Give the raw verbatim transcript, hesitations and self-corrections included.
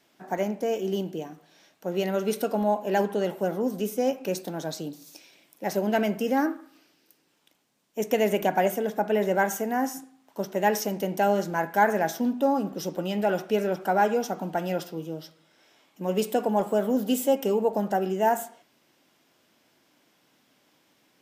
transparente y limpia. Pues bien, hemos visto cómo el auto del juez Ruz dice que esto no es así. La segunda mentira es que desde que aparecen los papeles de Bárcenas, Cospedal se ha intentado desmarcar del asunto, incluso poniendo a los pies de los caballos a compañeros suyos. Hemos visto cómo el juez Ruz dice que hubo contabilidad